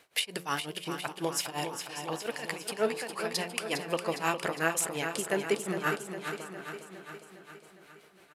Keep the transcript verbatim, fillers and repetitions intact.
předvánoční atmosféru. Autorka květinových kuchařek Jana Vlková pro nás nějaký ten tip má.